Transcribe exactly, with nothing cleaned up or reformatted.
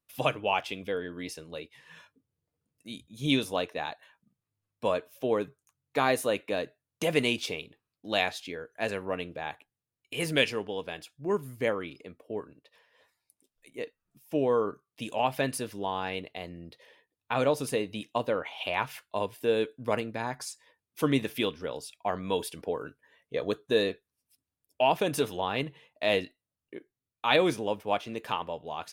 fun watching very recently. He, he was like that. But for guys like uh, Devin Achane last year as a running back, his measurable events were very important for the offensive line. And I would also say the other half of the running backs, for me, the field drills are most important. Yeah, with the offensive line, as I always loved watching the combo blocks.